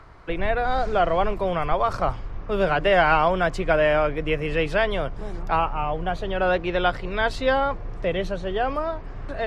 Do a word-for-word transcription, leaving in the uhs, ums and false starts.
La la robaron con una navaja. Pues fíjate, a una chica de dieciséis años, bueno. a, a una señora de aquí de la gimnasia, Teresa se llama.